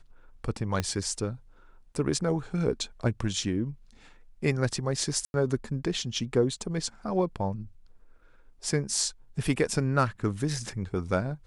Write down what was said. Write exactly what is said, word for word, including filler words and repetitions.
put in my sister. There is no hurt, I presume, in letting my sister know the condition she goes to Miss Howe upon, since if he gets a knack of visiting her there,